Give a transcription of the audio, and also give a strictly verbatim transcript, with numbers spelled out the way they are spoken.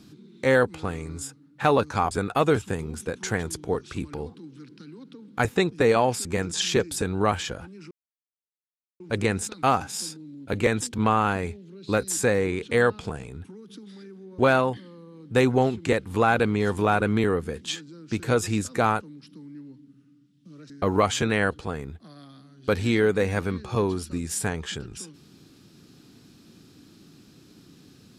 airplanes, helicopters, and other things that transport people. I think they also against ships in Russia, against us, against my, let's say, airplane. Well, they won't get Vladimir Vladimirovich because he's got a Russian airplane. But here they have imposed these sanctions.